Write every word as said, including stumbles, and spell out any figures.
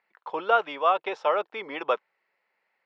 ખુલ્લા દીવા કે સળગતી મીણબત્તી